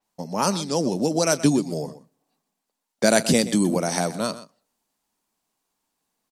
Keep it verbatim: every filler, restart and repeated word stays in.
Well, I don't even know what. What would I do it more that I can't do it what I have now?